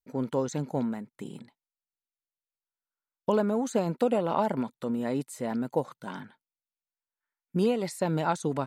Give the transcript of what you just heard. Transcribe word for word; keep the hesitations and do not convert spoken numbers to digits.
kuin toisen kommenttiin. Olemme usein todella armottomia itseämme kohtaan. Mielessämme asuva